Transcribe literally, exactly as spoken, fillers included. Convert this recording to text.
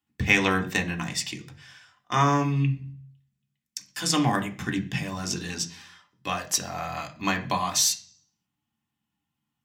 paler than an ice cube. Um, because I'm already pretty pale as it is, but uh, my boss